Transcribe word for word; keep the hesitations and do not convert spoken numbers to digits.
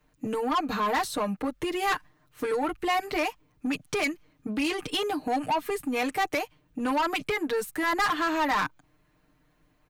ᱱᱚᱶᱟ ᱵᱷᱟᱲᱟ ᱥᱚᱢᱯᱚᱛᱛᱤ ᱨᱮᱭᱟᱜ ᱯᱷᱞᱳᱨ ᱯᱞᱟᱱ ᱨᱮ ᱢᱤᱫᱴᱟᱝ ᱵᱤᱞᱴᱼᱤᱱ ᱦᱳᱢ ᱚᱯᱷᱤᱥ ᱧᱮᱞ ᱠᱟᱛᱮ ᱱᱚᱶᱟ ᱢᱤᱫᱴᱟᱝ ᱨᱟᱹᱥᱠᱟᱹ ᱟᱱᱟᱜ ᱦᱟᱦᱟᱲᱟᱜ ᱾